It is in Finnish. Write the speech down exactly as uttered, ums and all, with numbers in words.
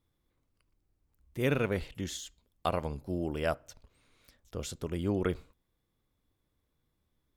Tervehdys, arvon kuulijat. Tuossa tuli juuri